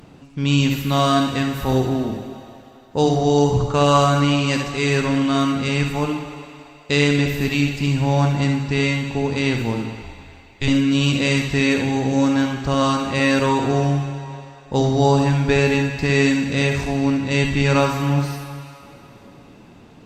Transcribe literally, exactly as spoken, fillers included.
Mifnan enfou Owoh kani et eronan evol Eme friti hon entenko evol Inni ete uonentan ero u Owohem berinten echun epirazmus